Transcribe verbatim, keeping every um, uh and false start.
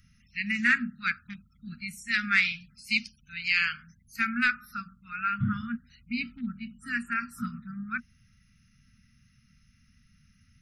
และในนั้นปวดพบผู้ติดเชื้อใหม่สิบตัวอย่างสำหรับสปลาวเฮามีผู้ติดเชื้อสะสมทั้งหมด